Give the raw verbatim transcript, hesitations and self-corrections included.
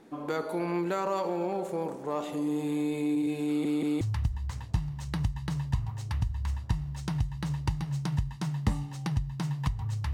ربكم لرؤوف رحيم.